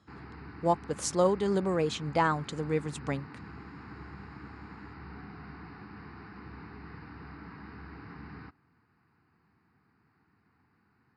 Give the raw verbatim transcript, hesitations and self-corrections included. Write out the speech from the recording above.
walked with slow deliberation down to the river's brink.